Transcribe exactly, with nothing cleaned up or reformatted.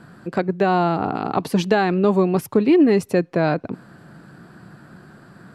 когда обсуждаем новую маскулинность, это там,